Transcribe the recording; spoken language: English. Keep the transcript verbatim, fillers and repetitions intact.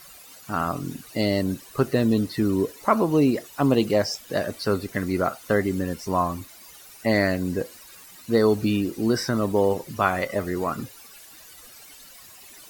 um, and put them into probably, I'm going to guess that episodes are going to be about thirty minutes long, and they will be listenable by everyone.